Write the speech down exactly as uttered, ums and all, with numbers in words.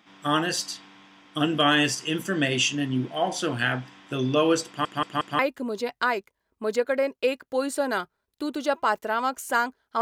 honest, unbiased information, and you also have the lowest ऐक म्हजें ऐक म्हजे कडेन एक पयसो ना तूं तुज्या पात्रांवाक सांग